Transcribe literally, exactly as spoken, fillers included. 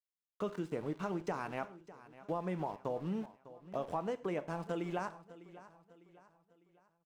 ก็คือเสียงวิพากษ์วิจารณ์นะครับว่าไม่เหมาะสมความได้เปรียบทางสรีระ